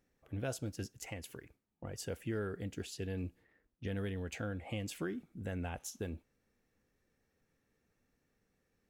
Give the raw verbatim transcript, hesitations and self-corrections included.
investments is it's hands-free, right? So if you're interested in generating return hands-free, then that's then